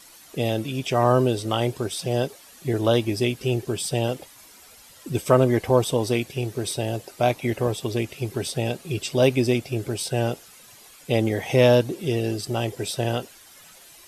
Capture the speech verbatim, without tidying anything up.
and each arm is nine percent, your leg is eighteen percent, the front of your torso is eighteen percent, the back of your torso is eighteen percent, each leg is eighteen percent, and your head is nine percent.